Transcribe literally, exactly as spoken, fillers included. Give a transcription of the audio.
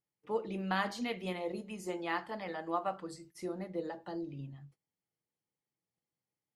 L'immagine viene ridisegnata nella nuova posizione della pallina.